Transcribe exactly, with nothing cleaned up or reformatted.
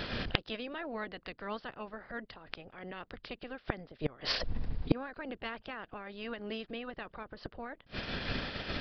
I give you my word that the girls I overheard talking are not particular friends of yours. You aren't going to back out, are you, and leave me without proper support?